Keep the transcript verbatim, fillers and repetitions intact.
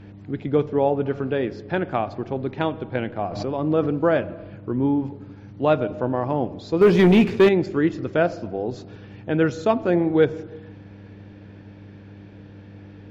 We could go through all the different days. Pentecost, we're told to count to Pentecost. So unleavened bread, remove leaven from our homes. So there's unique things for each of the festivals, and there's something with